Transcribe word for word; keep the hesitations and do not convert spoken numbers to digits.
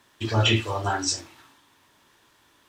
tlačítko na náň zemi.